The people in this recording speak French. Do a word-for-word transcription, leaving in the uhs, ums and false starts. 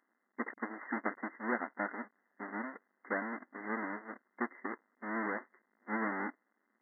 Exposition particulière à Paris, Lille, Cannes, Genève, Tokyo, New York, Miami.